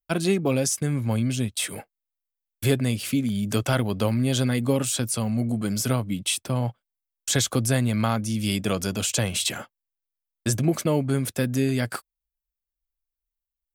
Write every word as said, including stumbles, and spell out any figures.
bardziej bolesnym w moim życiu. W jednej chwili dotarło do mnie, że najgorsze, co mógłbym zrobić, to przeszkodzenie Maddie w jej drodze do szczęścia. Zdmuchnąłbym wtedy jak